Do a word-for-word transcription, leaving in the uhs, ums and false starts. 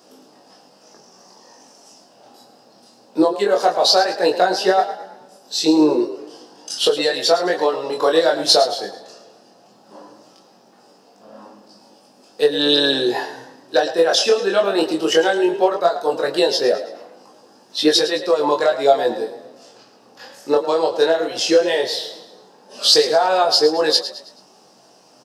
No quiero dejar pasar esta instancia sin solidarizarme con mi colega Luis Arce. El, la alteración del orden institucional no importa contra quién sea, si es electo democráticamente. No podemos tener visiones cegadas según es